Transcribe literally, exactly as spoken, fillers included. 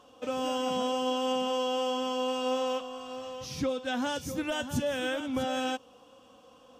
شد حسرت من